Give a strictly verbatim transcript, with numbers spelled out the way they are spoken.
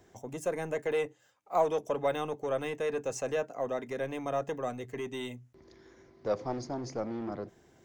خوږي څرګنده کړې او د قربانیانو کورنۍ ته یې د تسلیت او ډاډګیرنې مراتب وړاندې کړي دي. د افغانستان اسلامي امارت